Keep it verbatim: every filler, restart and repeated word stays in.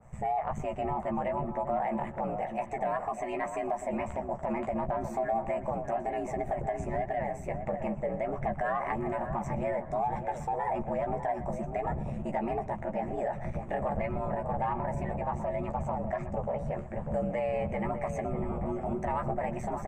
Así que nos demoremos un poco en responder. Este trabajo se viene haciendo hace meses, justamente no tan solo de control de los incendios forestales, sino de prevención, porque entendemos que acá hay una responsabilidad de todas las personas en cuidar nuestros ecosistemas y también nuestras propias vidas. Recordemos, recordábamos recién lo que pasó el año pasado en Castro, por ejemplo, donde tenemos que hacer un, un, un trabajo para que eso no se